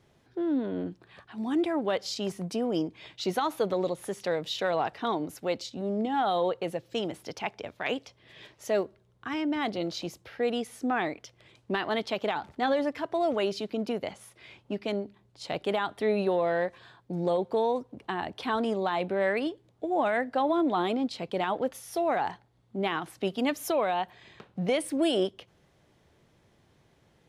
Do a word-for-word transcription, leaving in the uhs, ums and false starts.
Hmm, I wonder what she's doing. She's also the little sister of Sherlock Holmes, which you know is a famous detective, right? So I imagine she's pretty smart. You might want to check it out. Now, there's a couple of ways you can do this. You can check it out through your local uh, county library, or go online and check it out with Sora. Now, speaking of Sora, this week,